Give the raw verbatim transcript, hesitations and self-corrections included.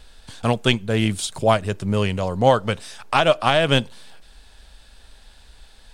I don't think Dave's quite hit the million dollar mark, but I don't, I haven't,